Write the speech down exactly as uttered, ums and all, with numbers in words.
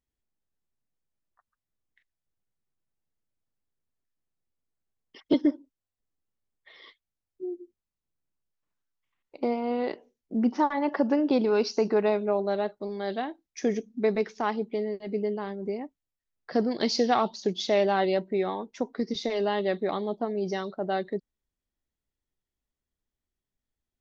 Ee, bir tane kadın geliyor işte görevli olarak bunlara. Çocuk bebek sahiplenilebilirler mi diye. Kadın aşırı absürt şeyler yapıyor. Çok kötü şeyler yapıyor. Anlatamayacağım kadar kötü.